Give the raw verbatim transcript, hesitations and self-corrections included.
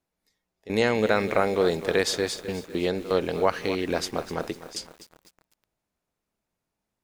Tenía un gran rango de intereses incluyendo el lenguaje y las matemáticas.